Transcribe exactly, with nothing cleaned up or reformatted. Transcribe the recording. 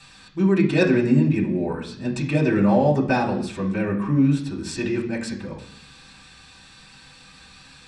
We were together in the Indian Wars, and together in all the battles from Veracruz to the City of Mexico.